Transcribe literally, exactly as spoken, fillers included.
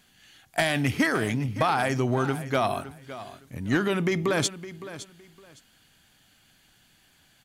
and hearing by the Word of God. And you're going to be blessed.